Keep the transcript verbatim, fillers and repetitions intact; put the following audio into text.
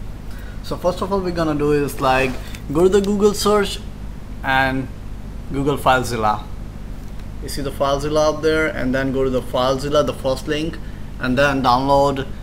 So first of all, we're gonna do is like go to the Google search and Google FileZilla. You see the FileZilla up there, and then go to the FileZilla, the first link, and then download